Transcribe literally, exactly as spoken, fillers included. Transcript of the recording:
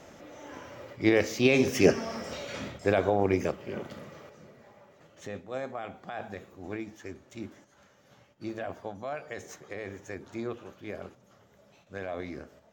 y de ciencia de la comunicación. Se puede palpar, descubrir, sentir y transformar el, el sentido social de la vida.